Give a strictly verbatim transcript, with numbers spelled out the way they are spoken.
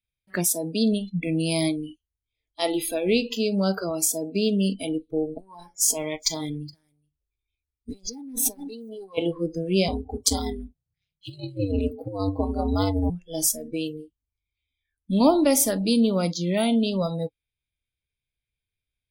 miaka sabini duniani. Alifariki mwaka wa sabini alipougua saratani. Vijana sabini walihudhuria mkutano. Hili lilikuwa kongamano la sabini. Ng'ombe sabini wa jirani wame